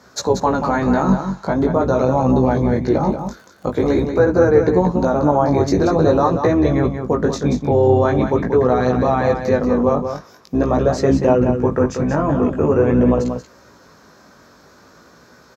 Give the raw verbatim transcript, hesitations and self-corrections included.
ஸ்கோப்பான coin தான், கண்டிப்பாக தாராளமாக வந்து வாங்கி வைக்கலாம். ஓகேங்களா, இப்போ இருக்கிற ரேட்டுக்கும் தாராளமாக வாங்கி வச்சு இதெல்லாம் கொஞ்சம் லாங் டைம் நீங்கள் போட்டு வச்சுருங்க. இப்போது வாங்கி போட்டுட்டு ஒரு ஆயிரரூபா ஆயிரத்தி இரநூறுபா இந்த மாதிரிலாம் சேல்ஸ் ஆர்டர் போட்டு வச்சிங்கன்னா உங்களுக்கு ஒரு ரெண்டு மாதம்